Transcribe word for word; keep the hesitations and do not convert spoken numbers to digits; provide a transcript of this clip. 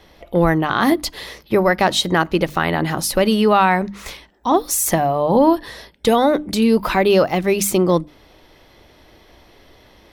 or not. Your workout should not be defined on how sweaty you are. Also, don't do cardio every single day.